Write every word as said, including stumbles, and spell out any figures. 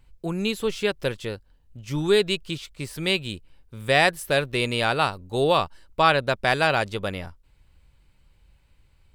उन्नी सौ छेहत्तर च, जुए दी किश किस्में गी वैध स्तर देने आह्‌ला गोवा भारत दा पैह्‌ला राज्य बनेआ।